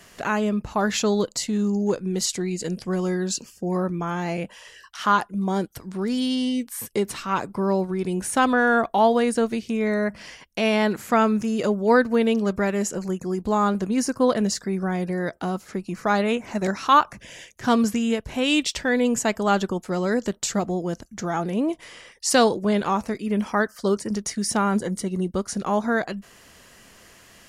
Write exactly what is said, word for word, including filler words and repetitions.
I am partial to mysteries and thrillers for my hot month reads. It's hot girl reading summer always over here. And from the award-winning librettist of Legally Blonde, the musical, and the screenwriter of Freaky Friday, Heather Hach, comes the page-turning psychological thriller, The Trouble with Drowning. So when author Eden Hart floats into Tucson's Antigone Books and all her